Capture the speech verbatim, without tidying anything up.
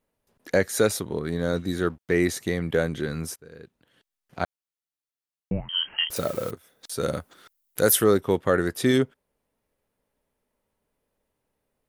accessible. You know, these are base game dungeons that I out of. So that's a really cool part of it too.